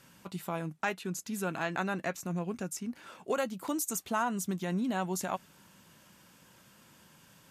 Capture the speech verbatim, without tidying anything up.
Spotify und iTunes, Deezer und allen anderen Apps nochmal runterziehen. Oder Die Kunst des Planens mit Janina, wo es ja auch